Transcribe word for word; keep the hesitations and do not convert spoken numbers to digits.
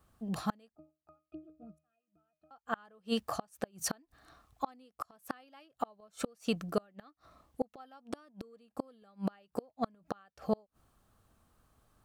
भनेको कति उचाइबाट आरोही खस्दैछन् अनि खसाइलाई अवशोषित गर्न उपलब्ध दोरीको लम्बाइको अनुपात हो।